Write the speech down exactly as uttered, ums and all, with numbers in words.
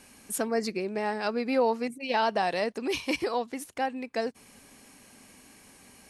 समझ गई मैं, अभी भी ऑफिस से याद आ रहा है तुम्हें ऑफिस का निकल।